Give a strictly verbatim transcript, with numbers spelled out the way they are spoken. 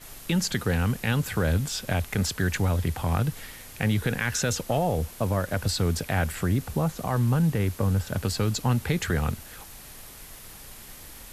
Instagram and Threads at ConspiritualityPod, and you can access all of our episodes ad-free, plus our Monday bonus episodes on Patreon.